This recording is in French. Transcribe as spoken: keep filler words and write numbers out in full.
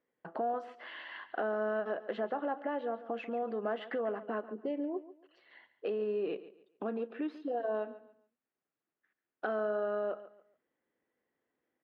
vacances. Euh, j'adore la plage, hein, franchement, dommage qu'on l'a pas à côté, nous. Et on est plus... euh, euh,